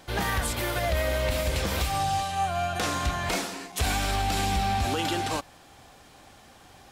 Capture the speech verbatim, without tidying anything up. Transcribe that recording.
Lincoln Park.